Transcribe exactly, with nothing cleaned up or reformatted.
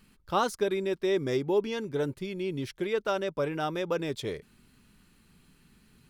ખાસ કરીને તે મેઇબોમિયન ગ્રંથિની નિષ્ક્રિયતાને પરિણામે બને છે.